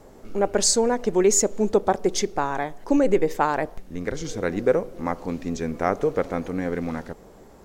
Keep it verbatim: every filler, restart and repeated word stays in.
Una persona che volesse appunto partecipare, come deve fare? L'ingresso sarà libero ma contingentato, pertanto noi avremo una capacità